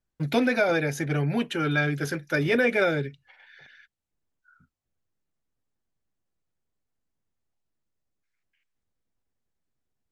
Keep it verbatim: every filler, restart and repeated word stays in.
Un montón de cadáveres, sí, pero mucho. La habitación está llena de cadáveres.